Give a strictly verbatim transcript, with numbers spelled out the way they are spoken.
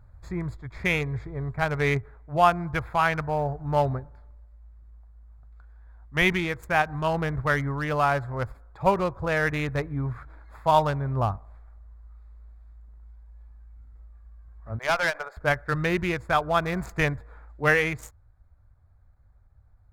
seems to change in kind of a one definable moment. Maybe it's that moment where you realize with total clarity that you've fallen in love. On the other end of the spectrum, maybe it's that one instant where a